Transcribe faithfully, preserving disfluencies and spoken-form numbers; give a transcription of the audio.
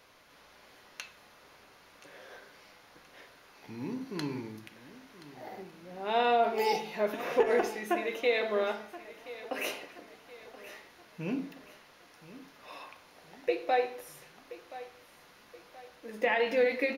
Mmm. Yummy. Of course, you see the camera. Okay. Hmm? Big bites. Big bites. Big bites. Is Daddy doing a good